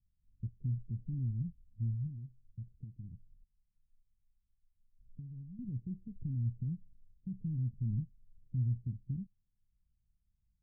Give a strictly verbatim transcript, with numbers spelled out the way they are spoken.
Parce que personnellement, je voulais être quelqu'un d'autre. Aujourd'hui, la seule chose qu'on a à faire, chacun d'entre nous, sans restriction,